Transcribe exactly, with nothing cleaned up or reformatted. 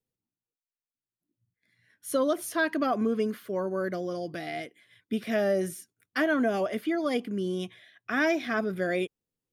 So let's talk about moving forward a little bit because I don't know if you're like me, I have a very